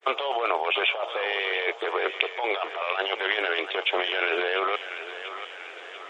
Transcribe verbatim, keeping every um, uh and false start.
Bueno, pues eso hace que, que pongan para el año que viene veintiocho millones de euros